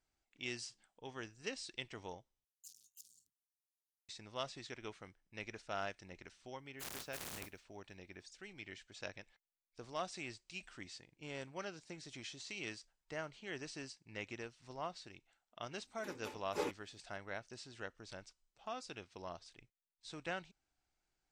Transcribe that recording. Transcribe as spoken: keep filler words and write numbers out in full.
is over this interval, the velocity is going to go from negative five to negative four meters per second, negative four to negative three meters per second. The velocity is decreasing. And one of the things that you should see is down here, this is negative velocity. On this part of the velocity versus time graph, this is represents positive velocity. So down here,